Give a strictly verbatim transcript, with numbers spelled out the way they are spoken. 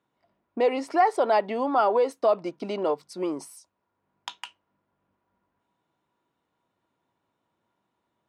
Mary Slessor na the woman wey stop the killing of twins.